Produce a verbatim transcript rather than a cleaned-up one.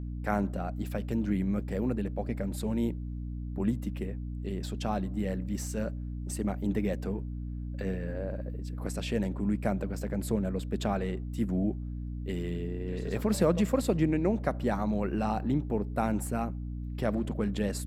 canta If I Can Dream, che è una delle poche canzoni politiche e sociali di Elvis, insieme a In the Ghetto. Eh, questa scena in cui lui canta questa canzone allo speciale tivù, e, e forse oggi, forse oggi noi non capiamo la, l'importanza che ha avuto quel gesto